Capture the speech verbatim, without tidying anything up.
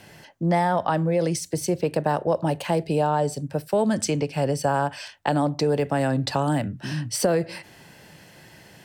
Now I'm really specific about what my K P Is and performance indicators are, and I'll do it in my own time. Mm. So